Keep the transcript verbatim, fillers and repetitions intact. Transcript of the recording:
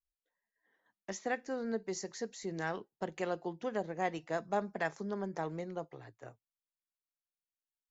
Es tracta d'una peça excepcional perquè la cultura argàrica va emprar fonamentalment la plata.